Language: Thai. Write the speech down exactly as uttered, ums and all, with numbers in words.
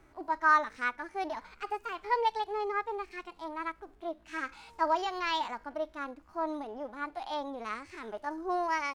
อุปกรณ์เหรอคะก็คือเดี๋ยวอาจจะจ่ายเพิ่มเล็กๆน้อยๆเป็นราคากันเองน่ารักกรุบกริบค่ะแต่ว่ายังไงเราก็บริการทุกคนเหมือนอยู่บ้านตัวเองอยู่แล้วค่ะไม่ต้องห่วง